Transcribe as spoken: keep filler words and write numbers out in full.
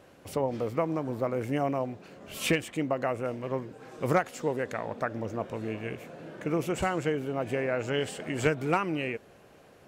Osobą bezdomną, uzależnioną, z ciężkim bagażem, wrak człowieka, o tak można powiedzieć. Kiedy usłyszałem, że jest nadzieja, że, jest, że dla mnie